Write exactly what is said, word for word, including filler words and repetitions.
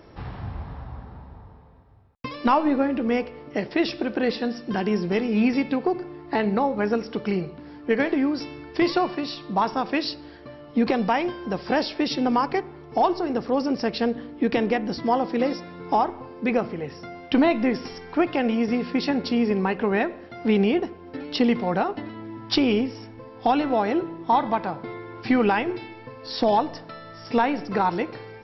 Now we are going to make a fish preparations that is very easy to cook and no vessels to clean. We are going to use fish or fish, basa fish. You can buy the fresh fish in the market. Also in the frozen section you can get the smaller fillets or bigger fillets. To make this quick and easy fish and cheese in microwave, we need chili powder, cheese, olive oil or butter, few lime, salt, sliced garlic,